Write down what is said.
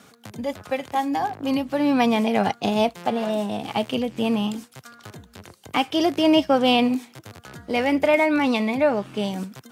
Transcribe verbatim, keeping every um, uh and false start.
Despertando, vine por mi mañanero. ¡Épale! Aquí lo tiene. Aquí lo tiene, joven. ¿Le va a entrar al mañanero o qué?